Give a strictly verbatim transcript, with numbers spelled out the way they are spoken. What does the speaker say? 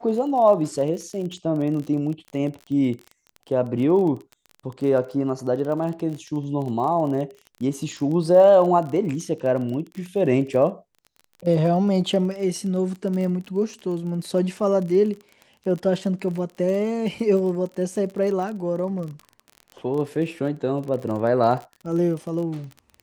coisa nova, isso é recente também, não tem muito tempo que, que abriu, porque aqui na cidade era mais aquele churros normal, né? E esse churros é uma delícia, cara, muito diferente, ó. É, realmente, é- esse novo também é muito gostoso, mano. Só de falar dele, eu tô achando que eu vou até, eu vou até sair pra ir lá agora, ó, mano. Pô, fechou então, patrão, vai lá. Valeu, falou.